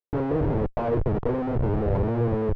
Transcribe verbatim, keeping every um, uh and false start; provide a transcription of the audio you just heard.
มันไม่ถึงใจถึงก็เลยไม่ถึงหมอนี่